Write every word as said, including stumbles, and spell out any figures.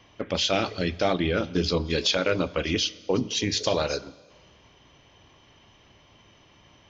Va passar a Itàlia des d'on viatjaren a París, on s'instal·laren.